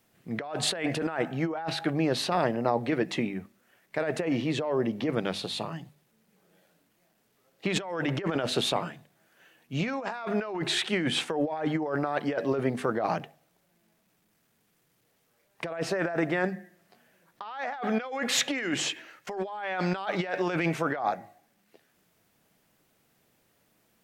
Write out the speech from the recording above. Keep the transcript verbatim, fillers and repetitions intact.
And God's saying tonight, you ask of me a sign and I'll give it to you. Can I tell you, He's already given us a sign. He's already given us a sign. You have no excuse for why you are not yet living for God. Can I say that again? I have no excuse for why I'm not yet living for God.